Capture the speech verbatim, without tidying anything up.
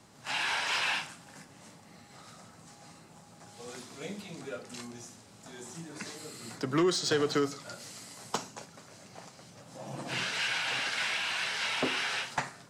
Well, it's blinking there, blue. Is, do you see the saber tooth? The blue is the saber tooth. Yeah.